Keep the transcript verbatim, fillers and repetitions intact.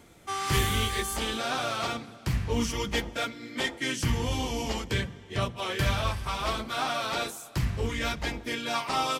بالإسلام وجود بدمك جودة يابا يا حماس ويا بنت العاب